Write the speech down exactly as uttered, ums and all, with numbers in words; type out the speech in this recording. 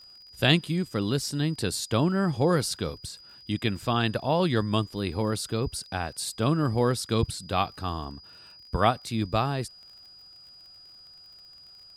Thank you for listening to Stoner Horoscopes. You can find all your monthly horoscopes at stoner horoscopes dot com. Brought to you by